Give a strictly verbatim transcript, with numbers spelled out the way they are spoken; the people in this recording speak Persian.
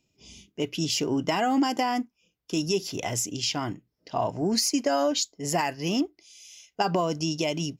به پیش او در آمدند که یکی از ایشان طاووسی داشت زرین و با دیگری